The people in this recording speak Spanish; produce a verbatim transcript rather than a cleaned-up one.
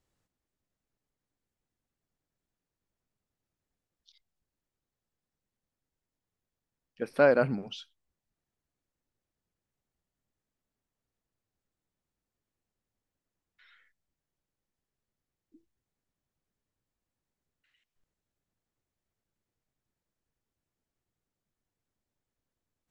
Ya está Erasmus.